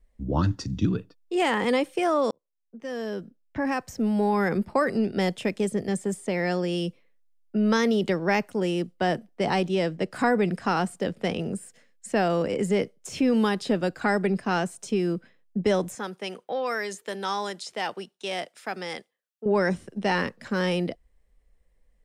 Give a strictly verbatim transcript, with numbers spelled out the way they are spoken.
want to do it. Yeah. And I feel the perhaps more important metric isn't necessarily money directly, but the idea of the carbon cost of things. So is it too much of a carbon cost to build something, or is the knowledge that we get from it worth that kind